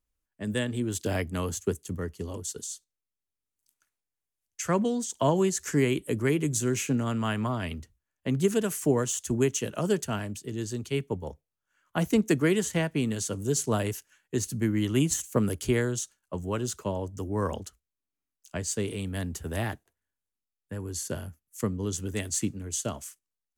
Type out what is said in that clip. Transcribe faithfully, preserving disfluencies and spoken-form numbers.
and then he was diagnosed with tuberculosis. Troubles always create a great exertion on my mind and give it a force to which at other times it is incapable. I think the greatest happiness of this life is to be released from the cares of what is called the world. I say amen to that. That was uh, from Elizabeth Ann Seton herself.